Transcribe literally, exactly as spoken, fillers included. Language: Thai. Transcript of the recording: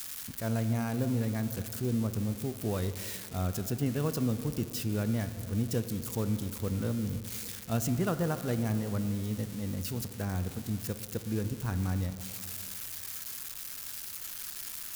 การรายงานเริ่มมีรายงานเกิดขึ้นว่าจำนวนผู้ป่วยจุดสังเกตได้ว่าจำนวนผู้ติดเชื้อเนี่ยวันนี้เจอกี่คนกี่คนเริ่มมีสิ่งที่เราได้รับรายงานในวันนี้ในใน, ในช่วงสัปดาห์หรือจริงๆเกือบเดือนที่ผ่านมาเนี่ย